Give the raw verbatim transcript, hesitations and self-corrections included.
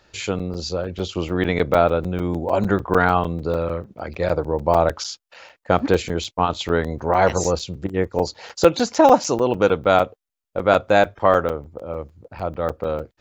I just was reading about a new underground, uh, I gather, robotics competition you're sponsoring, driverless yes. vehicles. So just tell us a little bit about about that part of, of how DARPA